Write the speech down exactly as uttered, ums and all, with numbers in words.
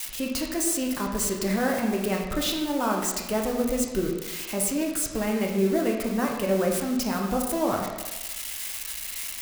He took a seat opposite to her and began pushing the logs together with his boot, as he explained that he really could not get away from town before.